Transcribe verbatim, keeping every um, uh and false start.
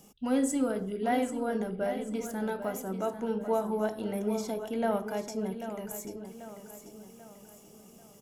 Mwezi wa Julai huwa na baridi sana kwa sababu mvua huwa inanyesha kila wakati na kila siku.